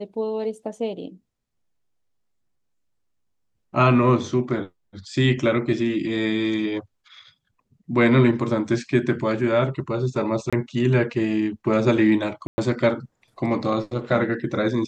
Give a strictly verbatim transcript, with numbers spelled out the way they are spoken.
te pudo ver esta serie. Ah, no, súper. Sí, claro que sí. Eh, bueno, lo importante es que te pueda ayudar, que puedas estar más tranquila, que puedas aliviar, sacar como toda esa carga que traes